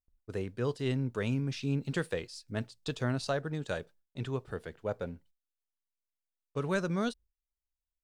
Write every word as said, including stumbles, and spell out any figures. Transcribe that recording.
with a built-in brain-machine interface meant to turn a cyber new type into a perfect weapon. But where the merc